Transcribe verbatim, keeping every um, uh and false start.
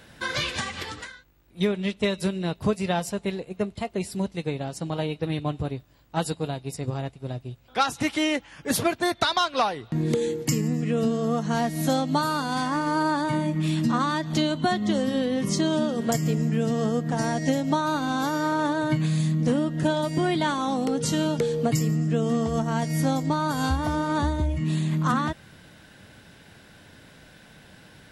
यो नृत्य जुन खोजिरहेछ त्यसले एकदम ठ्याक्कै स्मुथली गइरहेछ मलाई एकदमै मन पर्यो आजको लागि चाहिँ भारतीको लागि कास्कीकी स्मृति तामाङलाई तिम्रो हाँसोमा आट बटुल्छु म तिम्रो काँधमा दुःख बोलाउँछु म तिम्रो हाँसोमा